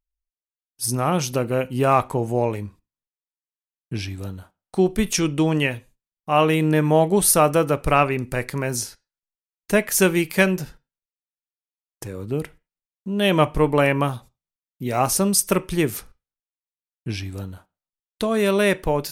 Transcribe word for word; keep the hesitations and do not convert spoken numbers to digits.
Znaš da ga jako volim. Živana. Kupit ću dunje, ali ne mogu sada da pravim pekmez. Tek za vikend. Teodor. Nema problema. Ja sam strpljiv. Živana. To je lepo od